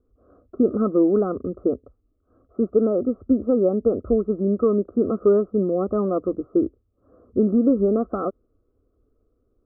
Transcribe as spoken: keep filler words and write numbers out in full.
Kim har vågelampen tændt. Systematisk spiser Jan den pose vingummi, Kim har fået af sin mor, da hun var på besøg. En lille hennafarvet